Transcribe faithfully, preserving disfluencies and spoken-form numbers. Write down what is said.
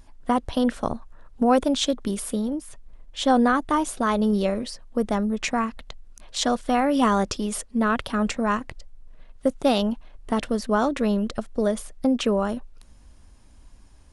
that painful, more than should be seems, shall not thy sliding years with them retract, shall fair realities not counteract the thing that was well dreamed of bliss and joy.